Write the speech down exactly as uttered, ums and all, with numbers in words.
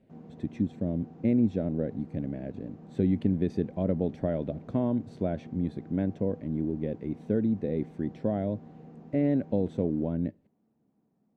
to choose from any genre you can imagine. So you can visit audibletrial.com slash music mentor and you will get a thirty day free trial and also one